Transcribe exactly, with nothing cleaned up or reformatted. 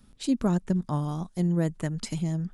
She brought them all and read them to him.